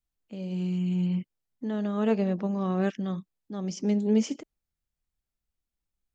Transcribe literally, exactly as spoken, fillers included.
Eh, no, no, ahora que me pongo a ver, no. No, me, hic- me, me hiciste